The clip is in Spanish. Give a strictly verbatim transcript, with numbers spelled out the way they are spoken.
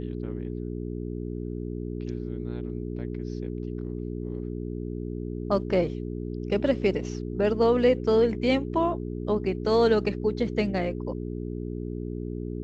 Yo también. Que sonar un tanque séptico. Oh. Ok. ¿Qué prefieres? ¿Ver doble todo el tiempo o que todo lo que escuches tenga eco?